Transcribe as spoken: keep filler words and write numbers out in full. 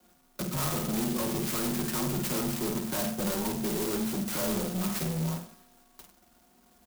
Apparently, I'll be trying to come to terms with the fact that I won't be able to try that much anymore.